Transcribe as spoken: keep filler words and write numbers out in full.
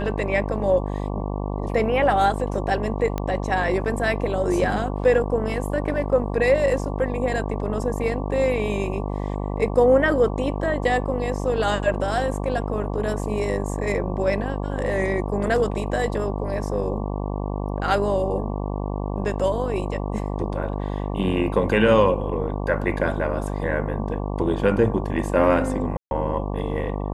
lo tenía como, tenía la base totalmente tachada. Yo pensaba que la odiaba, pero con esta que me compré es súper ligera, tipo no se siente y eh, con una gotita ya con eso, la verdad es que la cobertura sí es eh, buena, eh, con una gotita yo con eso hago de todo y ya. Total. ¿Y con qué lo te aplicas la base generalmente? Porque yo antes utilizaba así como